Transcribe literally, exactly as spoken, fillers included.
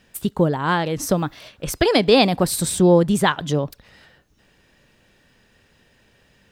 particolare, insomma, esprime bene questo suo disagio.